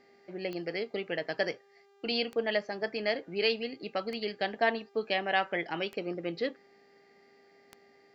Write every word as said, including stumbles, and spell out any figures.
இல்லை என்பது குறிப்பிடத்தக்கது. குடியிருப்பு நல சங்கத்தினர் விரைவில் இப்பகுதியில் கண்காணிப்பு கேமராக்கள் அமைக்க வேண்டும் என்று